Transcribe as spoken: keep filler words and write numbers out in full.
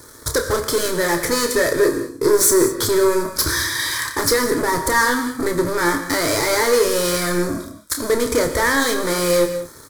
את הפרקים ולהקליט, וזה כאילו, את יודעת, באתר, לדוגמה, היה לי, בניתי אתר עם